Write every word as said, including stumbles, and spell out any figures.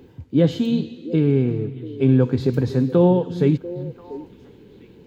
Y allí, eh, en lo que se presentó, se hizo